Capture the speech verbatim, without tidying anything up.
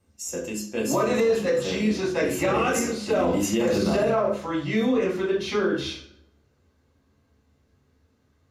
Cette espèce what it is that Jesus, that God Himself has set out for you and for the church